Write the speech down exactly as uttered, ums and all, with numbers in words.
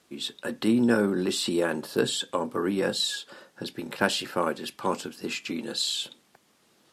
Adenolisianthus arboreus has been classified as part of this genus.